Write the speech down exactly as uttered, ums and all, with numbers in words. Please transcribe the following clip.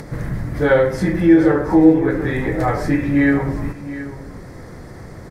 The C P Us are cooled with the uh, C P U